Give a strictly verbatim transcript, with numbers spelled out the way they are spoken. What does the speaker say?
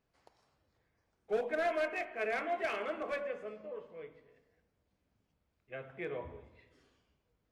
કોકના માટે કર્યાનો જે આનંદ હોય છે, સંતોષ હોય છે, યાદગીરો હોય છે,